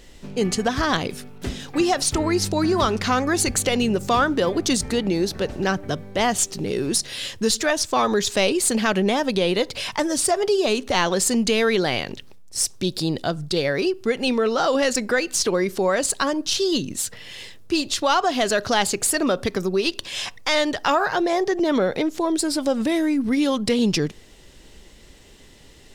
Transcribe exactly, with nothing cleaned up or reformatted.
into the hive. We have stories for you on Congress extending the Farm Bill, which is good news, but not the best news, the stress farmers face and how to navigate it, and the seventy-eighth Alice in Dairyland. Speaking of dairy, Brittany Merlot has a great story for us on cheese. Pete Schwaba has our classic cinema pick of the week, and our Amanda Nimmer informs us of a very real danger.